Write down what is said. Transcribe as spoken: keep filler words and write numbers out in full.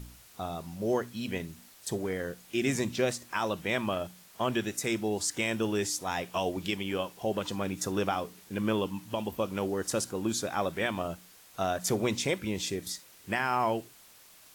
uh, more even to where it isn't just Alabama under the table, scandalous, like, oh, we're giving you a whole bunch of money to live out in the middle of bumblefuck nowhere, Tuscaloosa, Alabama, uh, to win championships. Now